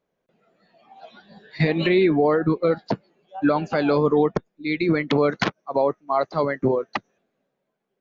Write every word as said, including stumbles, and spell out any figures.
Henry Wadsworth Longfellow wrote "Lady Wentworth" about Martha Wentworth.